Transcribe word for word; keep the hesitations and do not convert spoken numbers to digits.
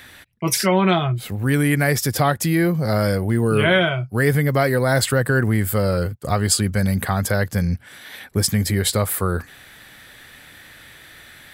What's going on? It's really nice to talk to you. Uh, we were yeah. raving about your last record. We've uh, obviously been in contact and listening to your stuff for